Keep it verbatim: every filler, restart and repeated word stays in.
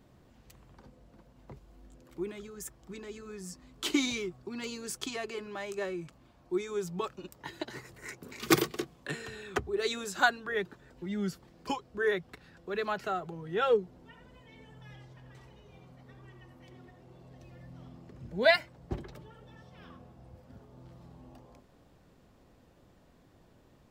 We no use, we no use key. We no use key again, my guy. We use button. We don't use handbrake. We use foot brake. What them a talk about? Yo. Where?